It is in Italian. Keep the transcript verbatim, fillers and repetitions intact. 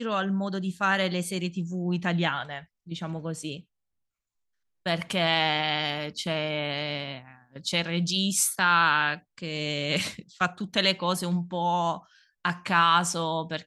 al modo di fare le serie tivù italiane, diciamo così, perché c'è, c'è il regista che fa tutte le cose un po' a caso, per,